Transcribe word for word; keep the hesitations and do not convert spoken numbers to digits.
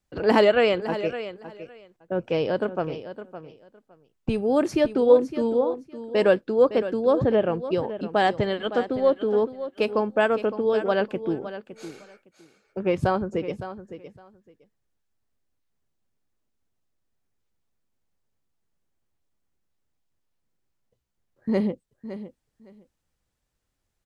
Le salió re bien, le salió re bien, le salió re bien. Ok, otro para mí, otro para mí. Tiburcio tuvo un tubo, pero el tubo que tuvo se le rompió. Y para tener otro tubo, tuvo que comprar otro tubo igual al que tuvo. Ok, estamos en serio, estamos en serio, estamos en serio.